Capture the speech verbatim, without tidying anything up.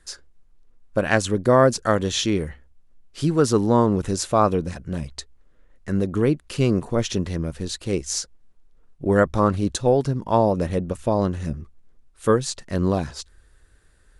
But as regards Ardashir, he was alone with his father that night, and the great king questioned him of his case, whereupon he told him all that had befallen him, first and last.